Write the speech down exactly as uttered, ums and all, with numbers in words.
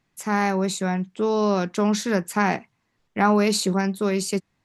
菜，我喜欢做中式的菜，然后我也喜欢做一些